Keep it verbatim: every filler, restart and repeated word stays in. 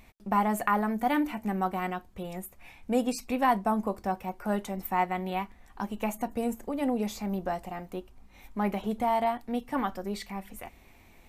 Bár az állam teremthetne magának pénzt, mégis privát bankoktól kell kölcsönt felvennie, akik ezt a pénzt ugyanúgy a semmiből teremtik, majd a hitelre még kamatot is kell fizetni.